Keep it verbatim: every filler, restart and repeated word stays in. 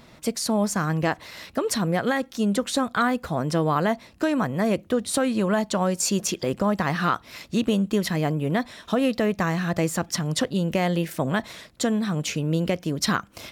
即疏散嘅。咁尋日咧，建築商 Icon 就話咧，居民咧亦都需要咧再次撤離該大廈，以便調查人員咧可以對大廈第十層出現嘅裂縫咧進行全面嘅調查。